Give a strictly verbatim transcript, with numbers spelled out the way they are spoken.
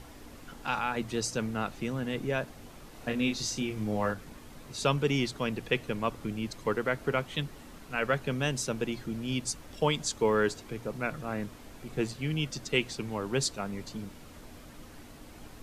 I just am not feeling it yet. I need to see more. Somebody is going to pick him up who needs quarterback production, and I recommend somebody who needs point scorers to pick up Matt Ryan, because you need to take some more risk on your team.